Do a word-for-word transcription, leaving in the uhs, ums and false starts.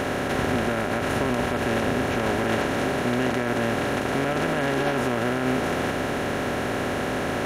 و اقصا نقاط جاوره میگرده. مردم هنگرز ظاهرا